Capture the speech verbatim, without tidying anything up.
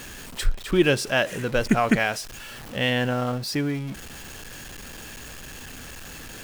t- tweet us at the Best Palcast and uh, see we.